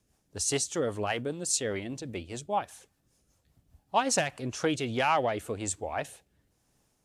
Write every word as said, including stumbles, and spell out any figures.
the sister of Laban the Syrian, to be his wife. Isaac entreated Yahweh for his wife,